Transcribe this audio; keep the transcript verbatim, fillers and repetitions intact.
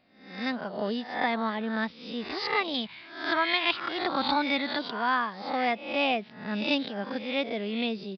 なんかこう言い伝えもありますし、確かに空目が低いとこ飛んでるときはそうやってあの天気が崩れてるイメージ